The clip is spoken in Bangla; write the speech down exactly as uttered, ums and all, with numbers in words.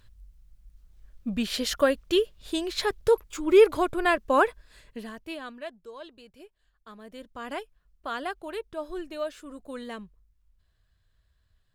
বিশেষ কয়েকটি হিংসাত্মক চুরির ঘটনার পর রাতে আমরা দল বেঁধে আমাদের পাড়ায় পালা করে টহল দেওয়া শুরু করলাম।